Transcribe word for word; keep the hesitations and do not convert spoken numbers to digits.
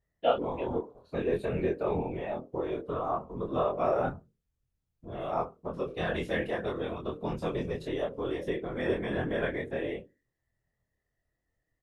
Suggestion देता हूँ मैं आपको, ये तो आप मतलब आप, आप मतलब क्या डिसाइड क्या कर रहे हो, मतलब कौन सा बिजनेस चाहिए आपको, जैसे कि मेरे मेरा मेरा कैसा है।